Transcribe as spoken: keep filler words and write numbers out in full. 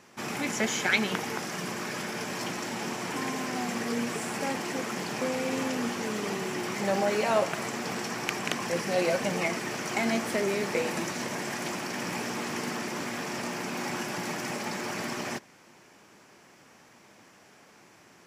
It's so shiny. Oh, he's such a baby. No more yolk. There's no yolk in here. And it's a new baby.